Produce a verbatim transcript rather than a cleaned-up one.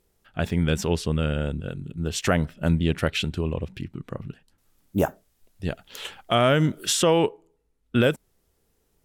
I think that's also the, the the strength and the attraction to a lot of people, probably. Yeah. Yeah. Um. So let's